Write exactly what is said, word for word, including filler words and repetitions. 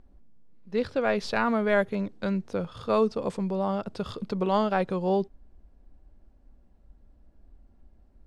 Dichten wij samenwerking een te grote of een belang- te, te belangrijke rol